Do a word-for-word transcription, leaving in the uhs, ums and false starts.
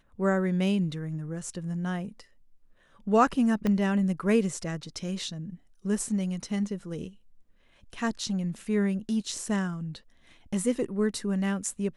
where I remained during the rest of the night, walking up and down in the greatest agitation, listening attentively, catching and fearing each sound, as if it were to announce the